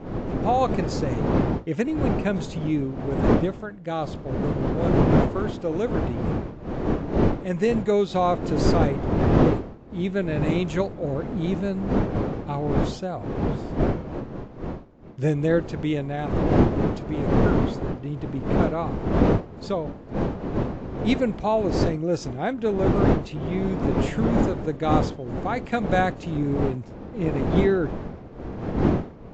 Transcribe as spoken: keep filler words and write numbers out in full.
Paul can say, if anyone comes to you with a different gospel than the one we first delivered to you, and then goes off to cite even an angel or even ourselves, then they're to be anathema, they're to be accursed, they need to be cut off. So, even Paul is saying, listen, I'm delivering to you the truth of the gospel. If I come back to you in, in a year